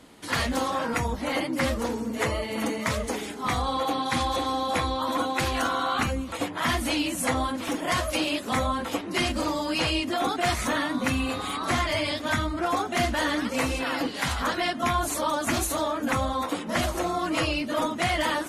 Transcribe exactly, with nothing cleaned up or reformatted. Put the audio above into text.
عزیزان رفیقان بگویید و بخندید، در غم رو ببندید، همه با ساز و سرنا بخونید و برقصید.